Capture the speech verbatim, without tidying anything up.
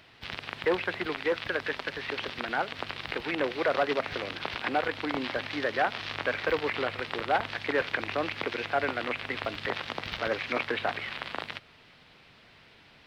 Heus ací l'objecte d'aquesta sessió setmanal que avui inaugura Ràdio Barcelona. Anar recollint d'ací d'allà per fer-vos-les recordar aquelles cançons que bressaren la nostra infantesa, la dels nostres avis.